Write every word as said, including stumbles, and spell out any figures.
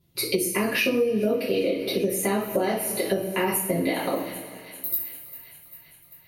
is actually located to the southwest of Aspendell.